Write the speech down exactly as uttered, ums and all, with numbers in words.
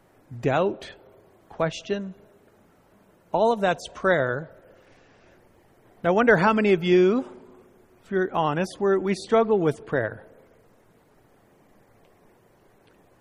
doubt, question. All of that's prayer. Now, I wonder how many of you, if you're honest, we're, we struggle with prayer.